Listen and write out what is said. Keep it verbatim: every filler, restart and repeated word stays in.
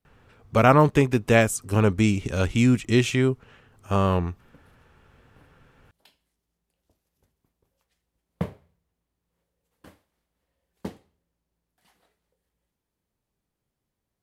But I don't think that that's going to be a huge issue. Um,